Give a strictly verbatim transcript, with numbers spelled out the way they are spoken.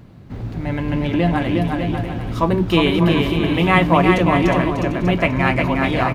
ทำไมมันมันมีเรื่องอะไรเรื่องอะไรเขาเป็นเกย์ที่มันมันไม่ง่ายพอที่จะมองจะไม่แต่งงานกับคนนี้หรอ